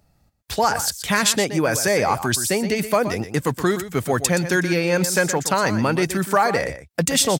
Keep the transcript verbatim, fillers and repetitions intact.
Plus, CashNet U S A offers same-day funding if approved before ten thirty a.m. Central Time, Monday through Friday. Additional